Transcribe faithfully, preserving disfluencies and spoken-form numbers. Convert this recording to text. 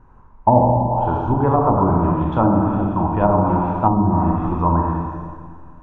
O, przez długie lata byłem nieobliczalnie smutną ofiarą nieustannej, niezrównonej